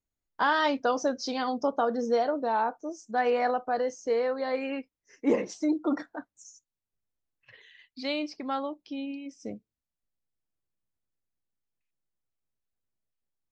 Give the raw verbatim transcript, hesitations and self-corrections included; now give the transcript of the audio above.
Ah, então você tinha um total de zero gatos, daí ela apareceu e aí, e aí cinco gatos. Gente, que maluquice.